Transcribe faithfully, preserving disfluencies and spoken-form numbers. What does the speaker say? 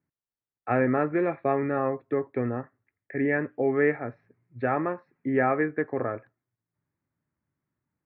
Además de la fauna autóctona, crían ovejas, llamas y aves de corral.